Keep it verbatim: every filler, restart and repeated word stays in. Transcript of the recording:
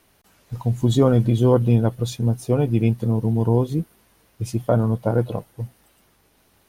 La confusione, il disordine e l'approssimazione diventano rumorosi e si fanno notare troppo.